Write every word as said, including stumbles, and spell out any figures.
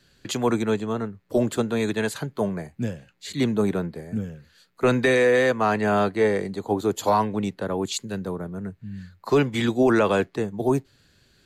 일지 모르긴 하지만은 봉천동에 그 전에 산동네, 네. 신림동 이런데. 네. 그런데 만약에 이제 거기서 저항군이 있다라고 친단다고 그러면은 음. 그걸 밀고 올라갈 때 뭐 거기